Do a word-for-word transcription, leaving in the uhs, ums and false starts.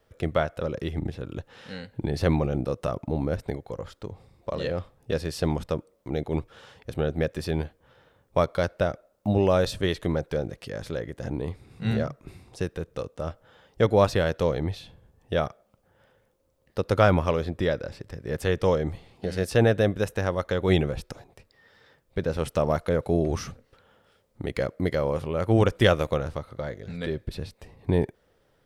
päättävälle ihmiselle, mm. niin semmoinen tota, mun mielestä niin kuin korostuu paljon. Yeah. Ja siis semmoista, niin kuin, jos mä nyt miettisin vaikka, että mulla olisi viisikymmentä työntekijää, jos leikitään niin, mm. ja sitten tota, joku asia ei toimisi, ja totta kai mä haluaisin tietää sitten heti, että se ei toimi. Ja mm. sen eteen pitäisi tehdä vaikka joku investointi. Pitäisi ostaa vaikka joku uusi, mikä, mikä voisi olla, joku uudet tietokoneet vaikka kaikille ne. Tyyppisesti. Niin